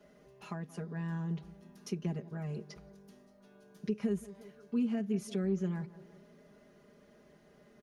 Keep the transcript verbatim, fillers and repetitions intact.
parts around to get it right. Because we have these stories in our